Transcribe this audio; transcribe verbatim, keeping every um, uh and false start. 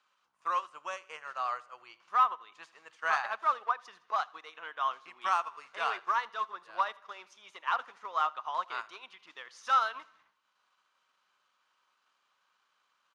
throws away eight hundred dollars a week. Probably. Just in the trash. I probably wipes his butt with eight hundred dollars a he week. He probably does. Anyway, Brian Dunkelman's yeah. wife claims he's an out-of-control alcoholic and uh. a danger to their son.